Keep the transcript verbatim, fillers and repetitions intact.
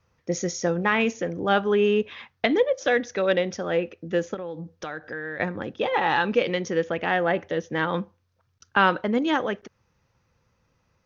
this is so nice and lovely. And then it starts going into like this little darker. I'm like, yeah, I'm getting into this. Like, I like this now. Um, and then, yeah, like